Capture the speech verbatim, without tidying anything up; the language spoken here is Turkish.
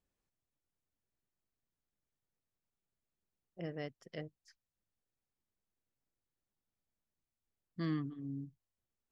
Evet, evet. Hı hı.